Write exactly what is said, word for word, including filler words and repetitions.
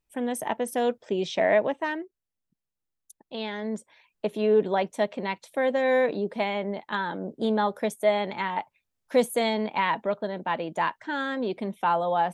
from this episode, please share it with them. And if you'd like to connect further, you can um, email Kristen at Kristen at brooklyn embodied dot com. You can follow us